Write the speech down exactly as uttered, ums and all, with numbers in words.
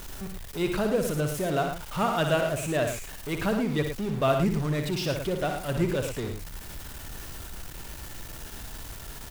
एखाद्या सदस्याला हा आजार असल्यास एखादी व्यक्ती बाधित होण्याची शक्यता अधिक असते.